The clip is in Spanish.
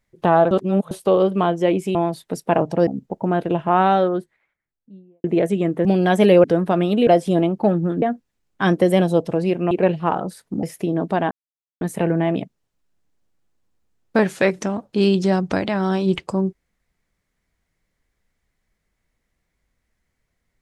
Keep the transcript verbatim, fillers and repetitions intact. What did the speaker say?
estar todos, todos más, ya hicimos pues para otro día un poco más relajados. Y el día siguiente es como una celebración en familia, oración en conjunto, antes de nosotros irnos relajados como destino para nuestra luna de miel. Perfecto. Y ya para ir con